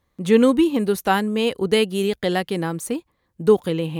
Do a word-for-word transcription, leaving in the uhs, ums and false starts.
جنوبی ہندوستان میں ادے گیری قلعہ کے نام سے دو قلعے ہیں۔